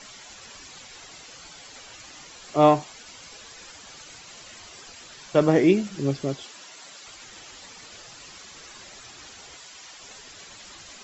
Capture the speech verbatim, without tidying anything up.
اه، شبه ايه؟ ما سمعتش.